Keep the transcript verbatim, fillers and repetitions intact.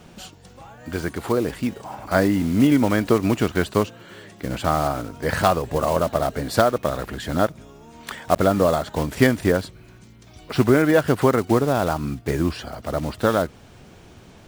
desde que fue elegido. Hay mil momentos, muchos gestos que nos ha dejado por ahora para pensar, para reflexionar, apelando a las conciencias. Su primer viaje fue, recuerda, a Lampedusa, para mostrar a